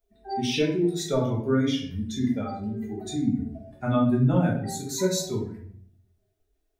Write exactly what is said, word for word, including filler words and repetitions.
is scheduled to start operation in two thousand fourteen, an undeniable success story.